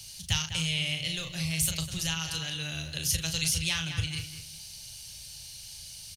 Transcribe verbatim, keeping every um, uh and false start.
Da, eh, lo, è stato accusato dal, dall'osservatorio siriano per i